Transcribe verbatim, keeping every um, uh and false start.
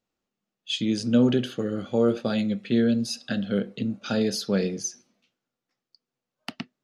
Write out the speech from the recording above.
She is noted for her horrifying appearance and her impious ways.